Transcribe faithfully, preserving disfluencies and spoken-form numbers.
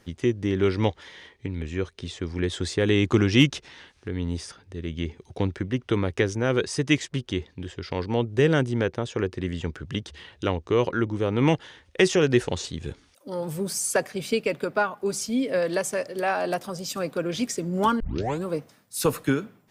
des logements. Une mesure qui se voulait sociale et écologique. Le ministre délégué au compte public, Thomas Cazenave, s'est expliqué de ce changement dès lundi matin sur la télévision publique. Là encore, le gouvernement est sur la défensive. Vous sacrifiez quelque part aussi euh, la, la, la transition écologique, c'est moins de rénover. Sauf que